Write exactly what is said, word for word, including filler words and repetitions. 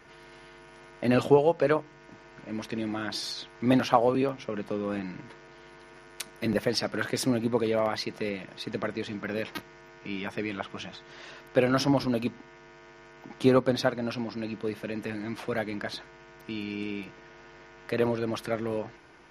en el juego, pero hemos tenido más menos agobio, sobre todo en, en defensa. Pero es que es un equipo que llevaba siete, siete partidos sin perder y hace bien las cosas. Pero no somos un equipo, quiero pensar que no somos un equipo diferente en fuera que en casa, y queremos demostrarlo